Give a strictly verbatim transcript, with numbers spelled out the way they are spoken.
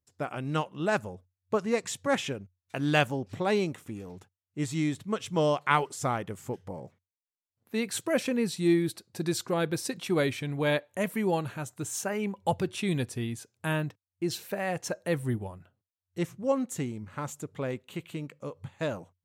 that are not level, but the expression a level playing field is used much more outside of football. The expression is used to describe a situation where everyone has the same opportunities and is fair to everyone. If one team has to play kicking uphill